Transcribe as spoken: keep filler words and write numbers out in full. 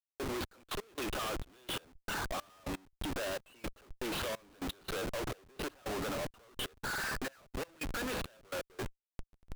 it was completely Todd's vision um, that he took these songs and just said, okay, this is how we're going to approach it. Now, when we finished that record,